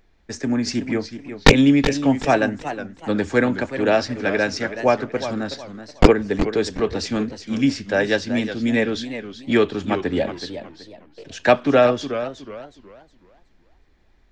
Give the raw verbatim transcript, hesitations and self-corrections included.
Este municipio, en límites con Falan, donde fueron capturadas en flagrancia cuatro personas por el delito de explotación ilícita de yacimientos mineros y otros materiales. Los capturados